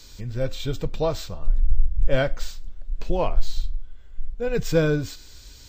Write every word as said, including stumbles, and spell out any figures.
means that's just a plus sign. X plus. Then it says